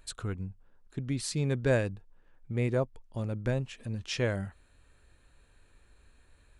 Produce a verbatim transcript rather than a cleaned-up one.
curtain could be seen a bed made up on a bench and a chair.